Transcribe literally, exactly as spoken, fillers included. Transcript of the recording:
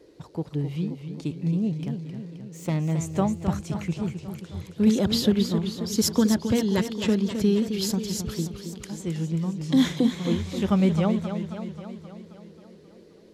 parcours de vie qui est unique. C'est un instant particulier. Oui, absolument. C'est ce qu'on appelle l'actualité du Saint-Esprit. C'est joliment dit. Oui, sur un médium.